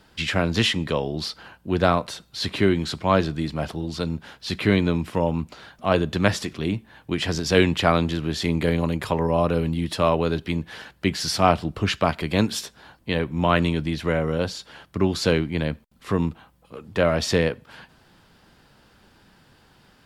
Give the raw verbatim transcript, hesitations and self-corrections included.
transition goals without securing supplies of these metals and securing them from either domestically, which has its own challenges we're seeing going on in Colorado and Utah, where there's been big societal pushback against, you know, mining of these rare earths, but also, you know, from, dare I say it,